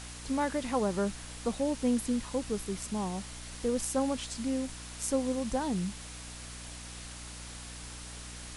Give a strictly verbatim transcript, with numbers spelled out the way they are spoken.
To Margaret, however, the whole thing seemed hopelessly small. There was so much to do, so little done.